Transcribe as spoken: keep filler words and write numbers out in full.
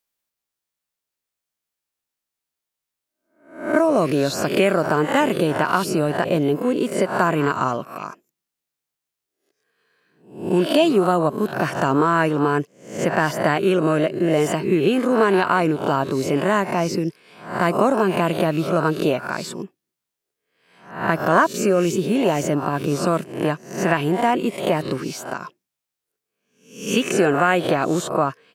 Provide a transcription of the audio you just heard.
Prologiossa kerrotaan tärkeitä asioita ennen kuin itse tarina alkaa. Kun keijuvauva putkahtaa maailmaan, se päästää ilmoille yleensä hyvin ruman ja ainutlaatuisen rääkäisyn tai korvankärkeä vihlovan kiekaisun. Vaikka lapsi olisi hiljaisempaakin sorttia, se vähintään itkeä tuhistaa. Siksi on vaikea uskoa,